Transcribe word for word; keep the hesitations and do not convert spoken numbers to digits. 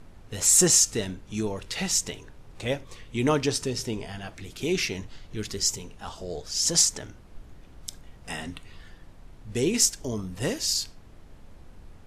the system you're testing. Okay, you're not just testing an application, you're testing a whole system. And based on this,